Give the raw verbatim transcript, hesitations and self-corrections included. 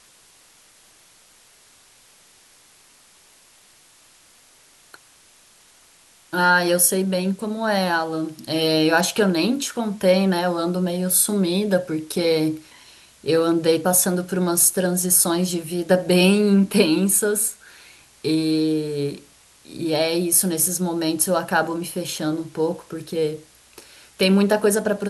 Ah, eu sei bem como é, Alan. É, eu acho que eu nem te contei, né? Eu ando meio sumida porque eu andei passando por umas transições de vida bem intensas e, e é isso. Nesses momentos eu acabo me fechando um pouco porque tem muita coisa para